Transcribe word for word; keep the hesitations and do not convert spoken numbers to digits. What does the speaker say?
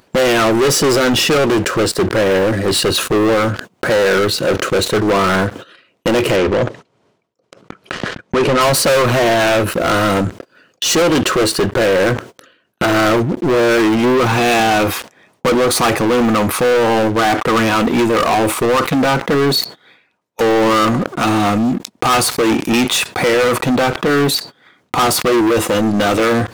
Now, this is unshielded twisted pair. It's just four pairs of twisted wire in a cable. We can also have um, shielded twisted pair, uh, where you have what looks like aluminum foil wrapped around either all four conductors or um, possibly each pair of conductors, possibly with another